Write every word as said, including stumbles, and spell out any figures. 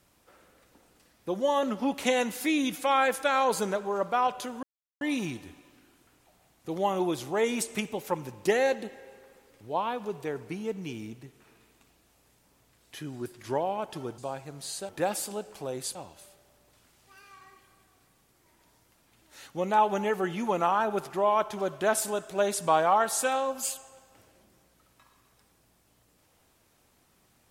The one who can feed five thousand that we're about to read. The one who has raised people from the dead. Why would there be a need to withdraw to it by himself? Desolate place. Well, now, whenever you and I withdraw to a desolate place by ourselves,